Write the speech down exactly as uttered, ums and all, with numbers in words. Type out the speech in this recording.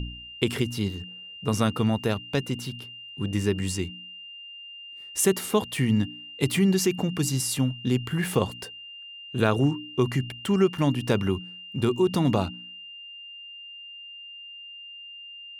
écrit-il dans un commentaire pathétique ou désabusé. Cette fortune est une de ses compositions les plus fortes. La roue occupe tout le plan du tableau, de haut en bas.